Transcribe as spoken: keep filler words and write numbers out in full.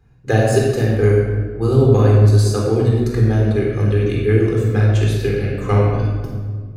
That September, Willoughby was a subordinate commander under the Earl of Manchester and Cromwell.